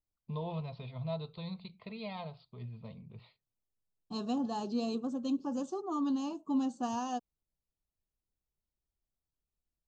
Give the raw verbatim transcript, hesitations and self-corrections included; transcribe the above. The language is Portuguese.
novo nessa jornada, eu tenho que criar as coisas ainda. É verdade. E aí você tem que fazer seu nome, né? Começar